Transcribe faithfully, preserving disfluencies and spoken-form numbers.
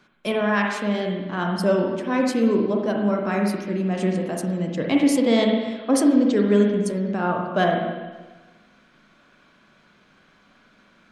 interaction. Um, so try to look up more biosecurity measures if that's something that you're interested in or something that you're really concerned about. But